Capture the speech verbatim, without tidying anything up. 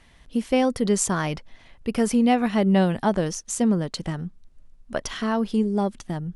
He failed to decide because he never had known others similar to them. But how he loved them!